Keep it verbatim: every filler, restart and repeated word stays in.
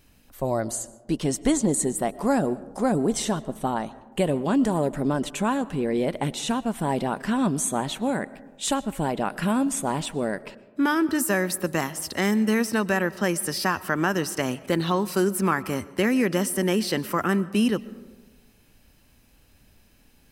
Forms, because businesses that grow, grow with Shopify. Get a one dollar per month trial period at shopify.com slash work. Shopify.com slash work. Mom deserves the best, and there's no better place to shop for Mother's Day than Whole Foods Market. They're your destination for unbeatable...